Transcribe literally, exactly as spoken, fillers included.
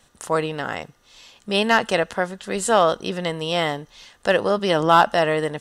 forty-nine. May not get a perfect result even in the end, but it will be a lot better than if